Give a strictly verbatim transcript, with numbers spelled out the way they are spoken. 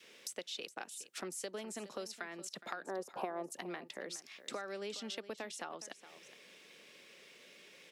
that shapes us, from siblings and close friends to partners, parents, and mentors, to our relationship with ourselves.